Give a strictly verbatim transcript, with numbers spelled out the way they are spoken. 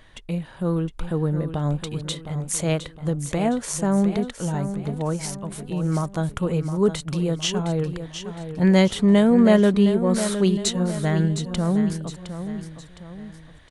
a whole poem about it and said the bell sounded like the voice of a mother to a good dear child, and that no melody was sweeter than the tones of